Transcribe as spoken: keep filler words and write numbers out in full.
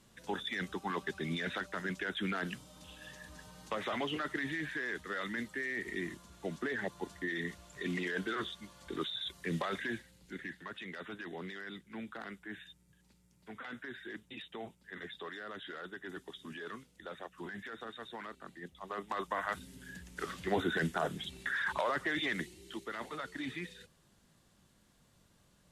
por ciento con lo que tenía exactamente hace un año. Pasamos una crisis eh, realmente eh, compleja porque el nivel de los, de los embalses del sistema Chingaza llegó a un nivel nunca antes, nunca antes visto en la historia de las ciudades de que se construyeron, y las afluencias a esa zona también son las más bajas de los últimos sesenta años. Ahora, ¿qué viene? Superamos la crisis,